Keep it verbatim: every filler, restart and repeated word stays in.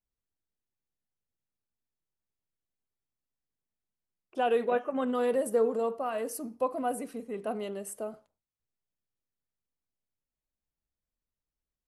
Claro, igual como no eres de Europa, es un poco más difícil también esta.